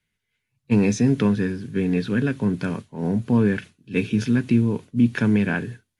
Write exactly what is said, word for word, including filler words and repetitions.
En ese entonces Venezuela contaba con un poder legislativo bicameral.